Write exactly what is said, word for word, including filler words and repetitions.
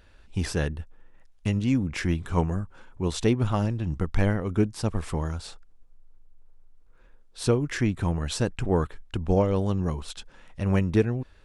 he said, "and you, Tree Comber, will stay behind and prepare a good supper for us." So Tree Comber set to work to boil and roast, and when dinner